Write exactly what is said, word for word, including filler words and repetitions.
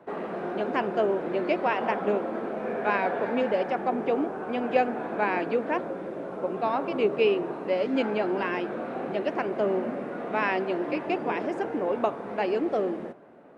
Những thành tựu, những kết quả đạt được và cũng như để cho công chúng, nhân dân và du khách cũng có cái điều kiện để nhìn nhận lại những cái thành tựu và những cái kết quả hết sức nổi bật, đầy ấn tượng.